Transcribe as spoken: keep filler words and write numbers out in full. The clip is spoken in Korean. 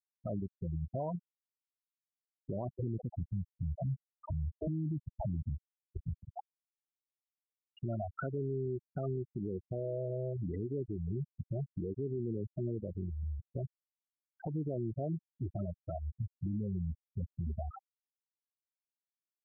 사이드에서 영화처럼부터 고생했습니다. 감성이 급합니다. 지난 아카데미 사무실에서 네 개 부문, 네 개 부문의 상을 받은 것은 서부전선 이산업사 유명인이었습니다.